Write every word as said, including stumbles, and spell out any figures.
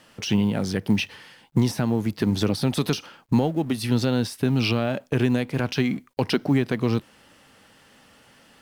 czynienia z jakimś niesamowitym wzrostem, co też mogło być związane z tym, że rynek raczej oczekuje tego, że